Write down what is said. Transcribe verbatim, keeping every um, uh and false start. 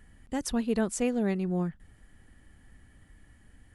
That's why he don't sailor anymore.